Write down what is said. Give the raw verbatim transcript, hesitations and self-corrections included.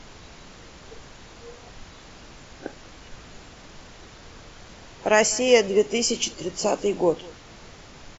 Россия, две тысячи тридцатый год.